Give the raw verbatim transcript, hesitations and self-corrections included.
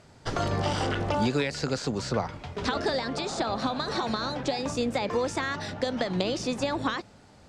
一个月吃个四五次吧。饕客两只手好忙好忙，专心在剥虾，根本没时间划。